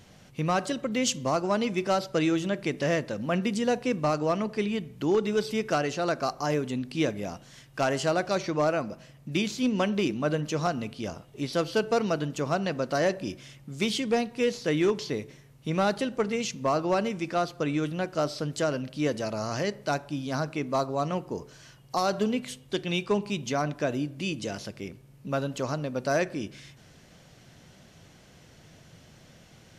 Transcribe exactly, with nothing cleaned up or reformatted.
हिमाचल प्रदेश बागवानी विकास परियोजना के तहत मंडी जिला के बागवानों के लिए दो दिवसीय कार्यशाला का आयोजन किया गया। कार्यशाला का शुभारंभ डीसी मंडी मदन चौहान ने किया। इस अवसर पर मदन चौहान ने बताया कि विश्व बैंक के सहयोग से हिमाचल प्रदेश बागवानी विकास परियोजना का संचालन किया जा रहा है ताकि यहां के बागवानों को आधुनिक तकनीकों की जानकारी दी जा सके। मदन चौहान ने बताया कि